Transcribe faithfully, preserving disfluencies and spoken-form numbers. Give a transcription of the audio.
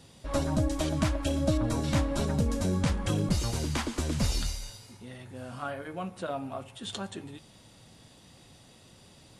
Yeah, hi everyone. Um, I'd just like to